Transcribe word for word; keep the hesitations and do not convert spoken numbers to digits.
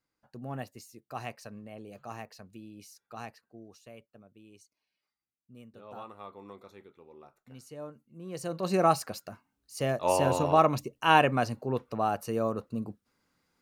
monesti kahdeksan neljä, kahdeksan viisi, kahdeksan kuusi, seitsemän viisi. Niin, tota, joo, vanhaa kunnon kahdeksankymmentäluvun lätkää. Niin, se on, niin ja se on tosi raskasta. Se, oh. se, on, se on varmasti äärimmäisen kuluttavaa, että sä joudut niin kuin